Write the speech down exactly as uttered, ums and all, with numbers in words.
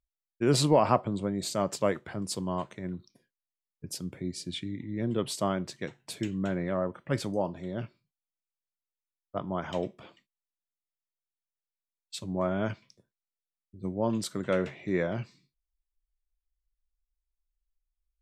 This is what happens when you start to like pencil mark in bits and pieces. You, you end up starting to get too many. All right, we can place a one here. That might help somewhere. The one's going to go here.